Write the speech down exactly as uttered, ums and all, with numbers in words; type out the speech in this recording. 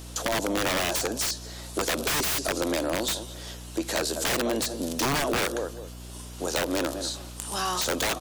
twelve amino acids with a base of the minerals, because vitamins do not work without minerals. Wow. So